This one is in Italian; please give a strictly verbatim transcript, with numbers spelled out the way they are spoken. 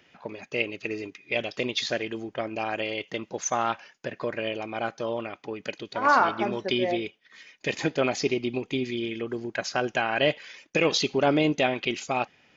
come Atene per esempio. Io ad Atene ci sarei dovuto andare tempo fa per correre la maratona, poi per tutta una serie Ah, di pensa te. motivi, per tutta una serie di motivi l'ho dovuta saltare, però sicuramente anche il fatto